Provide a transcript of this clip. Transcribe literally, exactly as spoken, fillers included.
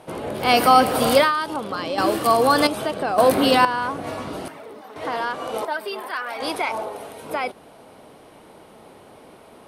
誒個紙啦，同埋有個 warning sticker O P 啦，係啦。首先就係呢隻，就係、是。